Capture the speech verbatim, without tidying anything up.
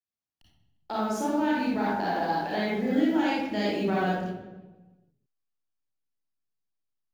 Oh, so glad you brought that up, and I really like that you brought up